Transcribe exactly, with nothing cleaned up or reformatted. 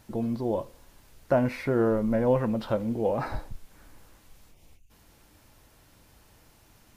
工作，但是没有什么成果。